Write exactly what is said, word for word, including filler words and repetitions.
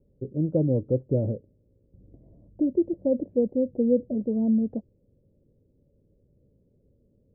कि उनका मौक़िफ़ क्या है। तुर्की के सदर रजब तैयब एर्दोगान ने कहा